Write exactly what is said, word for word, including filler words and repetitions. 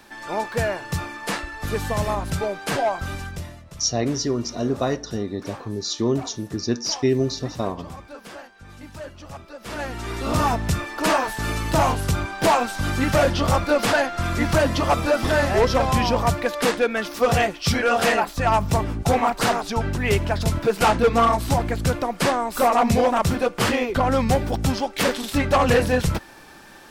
Okay. Zeigen Sie uns alle Beiträge der Kommission zum Gesetzgebungsverfahren. Ils veulent du rap de vrai, ils veulent du rap de vrai. Aujourd'hui je rappe, qu'est-ce que demain je ferai? Je suis le ré, là c'est avant qu'on m'attrape. J'ai oublié que la chance pèse la demain. Enfant, qu'est-ce que t'en penses? Quand l'amour n'a plus de prix, quand le monde pour toujours crée tout c'est dans les esprits.